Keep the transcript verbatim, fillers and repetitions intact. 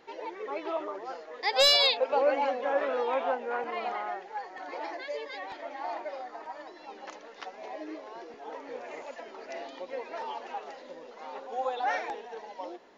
अभी